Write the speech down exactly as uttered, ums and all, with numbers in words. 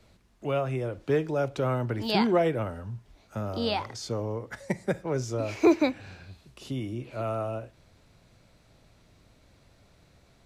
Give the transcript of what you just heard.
Well, he had a big left arm, but he yeah. threw right arm. Uh, yeah. So that was uh, key. Uh,